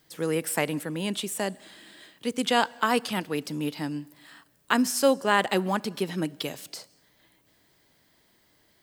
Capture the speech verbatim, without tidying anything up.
It's really exciting for me. And she said, Ritija, I can't wait to meet him. I'm so glad. I want to give him a gift.